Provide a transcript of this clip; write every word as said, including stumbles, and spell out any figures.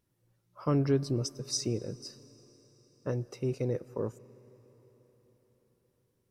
Hundreds must have seen it, and taken it for a